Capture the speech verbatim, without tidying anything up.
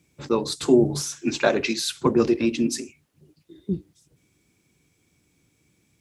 of those tools and strategies for building agency.